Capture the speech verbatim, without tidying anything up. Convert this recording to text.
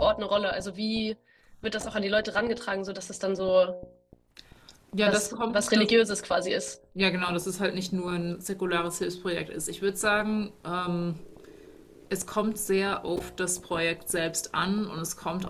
Ort eine Rolle? Also wie wird das auch an die Leute rangetragen, sodass es dann so Ja, das was, kommt, was das, Religiöses quasi ist? ja genau, dass es halt nicht nur ein säkulares Hilfsprojekt ist. Ich würde sagen, ähm, es kommt sehr auf das Projekt selbst an und es kommt